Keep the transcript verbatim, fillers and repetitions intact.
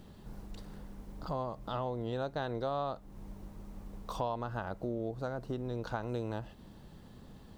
เอาเอาอย่างนี้แล้วกันก็คอมาหากูสักอาทิตย์หนึ่งครั้งหนึ่งนะ